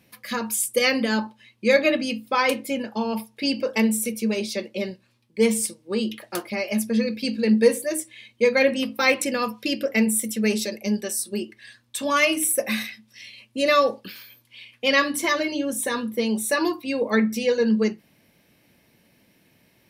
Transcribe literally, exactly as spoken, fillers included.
Cups, stand up. You're going to be fighting off people and situation in this week, okay? Especially people in business. You're going to be fighting off people and situation in this week. Twice, you know, and I'm telling you something. Some of you are dealing with